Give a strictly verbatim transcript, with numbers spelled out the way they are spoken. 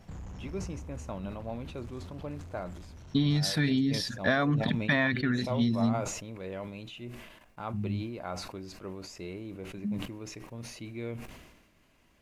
Digo assim, extensão, né? Normalmente as duas estão conectadas. Isso, isso. É um tripé que eles dizem. Assim, vai realmente abrir as coisas para você e vai fazer com que você consiga